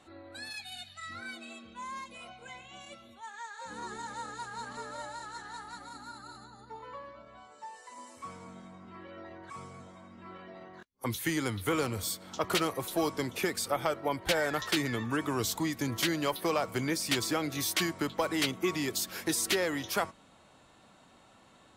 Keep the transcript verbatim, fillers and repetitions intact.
mighty, mighty, mighty grateful. I'm feeling villainous. I couldn't afford them kicks. I had one pair and I cleaned them rigorous. Squeezed in Junior, I feel like Vinicius. Young G stupid, but they ain't idiots. It's scary, trap.